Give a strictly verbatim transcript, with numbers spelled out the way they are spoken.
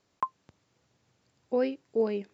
ой ой